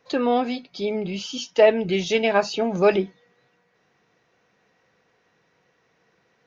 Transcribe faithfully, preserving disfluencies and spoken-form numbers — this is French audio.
Fortement victime du système des générations volées.